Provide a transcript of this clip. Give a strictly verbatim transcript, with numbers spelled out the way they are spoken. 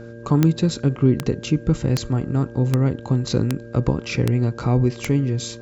Commuters agreed that cheaper fares might not override concern about sharing a car with strangers.